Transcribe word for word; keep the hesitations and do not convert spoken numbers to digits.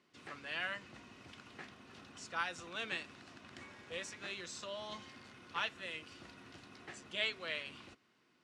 From there, sky's the limit. Basically, your soul, I think, it's a gateway